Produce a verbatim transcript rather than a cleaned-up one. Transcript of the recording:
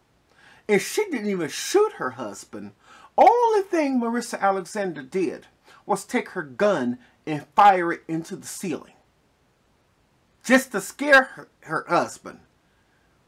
And she didn't even shoot her husband. Only thing Marissa Alexander did was take her gun and fire it into the ceiling. Just to scare her, her husband.